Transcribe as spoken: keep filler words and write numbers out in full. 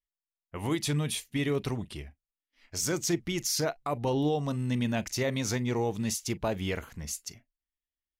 Вытянуть вперед руки. Зацепиться обломанными ногтями за неровности поверхности.